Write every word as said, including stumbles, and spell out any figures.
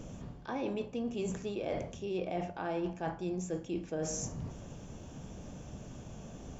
I Am meeting Kinsley At K F I Karting Circuit First